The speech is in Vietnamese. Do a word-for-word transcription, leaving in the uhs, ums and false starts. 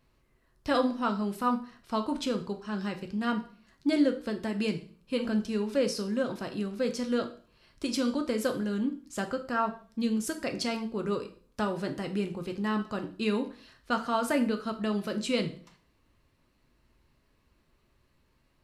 Theo ông Hoàng Hồng Phong, Phó Cục trưởng Cục Hàng hải Việt Nam, nhân lực vận tải biển hiện còn thiếu về số lượng và yếu về chất lượng. Thị trường quốc tế rộng lớn, giá cước cao, nhưng sức cạnh tranh của đội tàu vận tải biển của Việt Nam còn yếu và khó giành được hợp đồng vận chuyển.